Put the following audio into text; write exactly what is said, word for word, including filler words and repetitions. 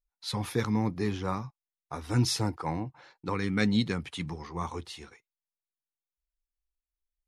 s'enfermant déjà, à vingt-cinq ans, dans les manies d'un petit bourgeois retiré.